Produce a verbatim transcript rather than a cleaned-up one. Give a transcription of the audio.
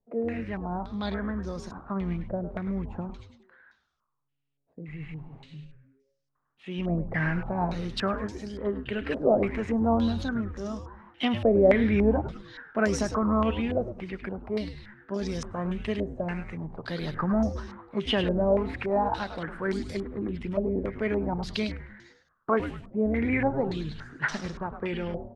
que se llama Mario Mendoza. A mí me encanta mucho. Sí, sí, sí, sí, sí. Sí, me encanta. De hecho, el- el- el- creo que todavía está haciendo un lanzamiento en Feria del Libro. Por ahí sacó un nuevo libro, así que yo creo que podría estar interesante. Me tocaría como echarle una búsqueda a cuál fue el, el- el último libro, pero digamos que, pues, tiene libros de libros, la verdad, pero